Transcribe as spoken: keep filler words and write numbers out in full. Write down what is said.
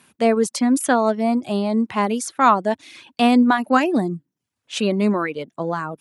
There was Tim Sullivan and Patty's father and Mike Whalen, she enumerated aloud